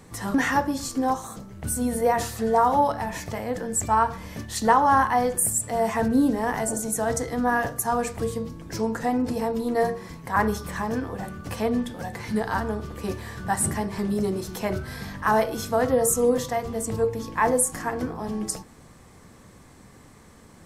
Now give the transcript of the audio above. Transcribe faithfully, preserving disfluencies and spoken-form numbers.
Dann habe ich noch sie sehr schlau erstellt, und zwar schlauer als äh, Hermine. Also sie sollte immer Zaubersprüche schon können, die Hermine gar nicht kann oder kennt oder keine Ahnung. Okay, was kann Hermine nicht kennen? Aber ich wollte das so gestalten, dass sie wirklich alles kann, und